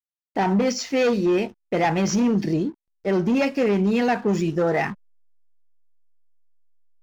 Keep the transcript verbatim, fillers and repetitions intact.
També es feia, per a més inri, el dia que venia la cosidora.